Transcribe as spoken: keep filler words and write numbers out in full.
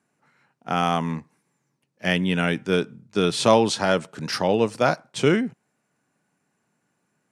Um, and, you know, the, the souls have control of that too.